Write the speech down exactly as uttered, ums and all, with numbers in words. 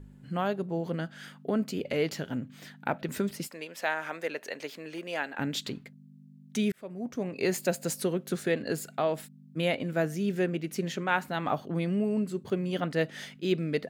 Neugeborene und die Älteren. Ab dem fünfzigsten Lebensjahr haben wir letztendlich einen linearen Anstieg. Die Vermutung ist, dass das zurückzuführen ist auf mehr invasive medizinische Maßnahmen, auch immunsupprimierende, eben mit